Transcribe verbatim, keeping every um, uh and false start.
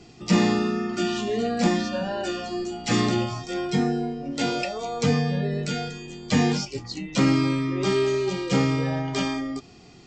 Ships out in the open, slip to free.